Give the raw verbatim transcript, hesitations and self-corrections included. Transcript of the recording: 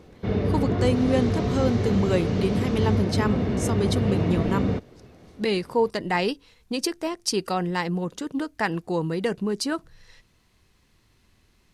Khu vực Tây Nguyên thấp hơn từ mười đến hai mươi lăm phần trăm so với trung bình nhiều năm. Bể khô tận đáy, những chiếc téc chỉ còn lại một chút nước cặn của mấy đợt mưa trước.